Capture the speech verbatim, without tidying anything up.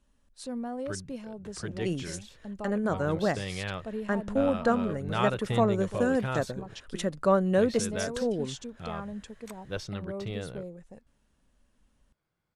Sir Melius beheld this east, and, and another west, and poor uh, Dummling was left to follow the third feather, which had gone no distance at all. Uh, that's number ten.